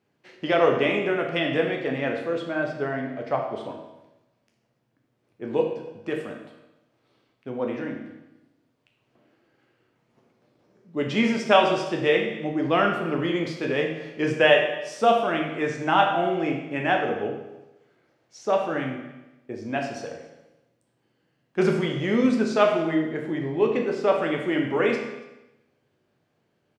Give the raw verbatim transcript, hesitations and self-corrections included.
He got ordained during a pandemic, and he had his first mass during a tropical storm. It looked different than what he dreamed. What Jesus tells us today, what we learn from the readings today, is that suffering is not only inevitable, suffering is necessary. Because if we use the suffering, if we look at the suffering, if we embrace